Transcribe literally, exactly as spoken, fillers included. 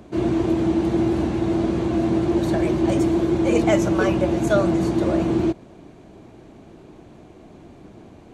Oh, sorry, I, it has a mind of its own, this toy.